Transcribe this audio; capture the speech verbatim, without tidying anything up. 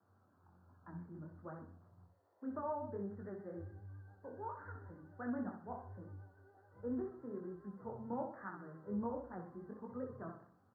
And he must wait. We've all been to the zoo, but what happens when we're not watching? In this series we put more cameras in more places the public don't.